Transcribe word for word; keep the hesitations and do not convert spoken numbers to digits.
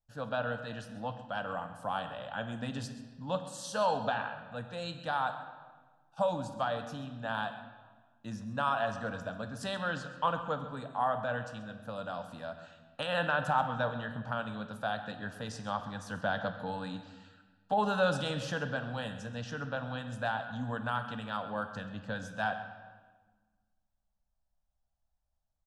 feel better if they just looked better on Friday. I mean, they just looked so bad. Like, they got hosed by a team that is not as good as them. Like, the Sabres unequivocally are a better team than Philadelphia. And on top of that, when you're compounding it with the fact that you're facing off against their backup goalie, both of those games should have been wins, and they should have been wins that you were not getting outworked in, because that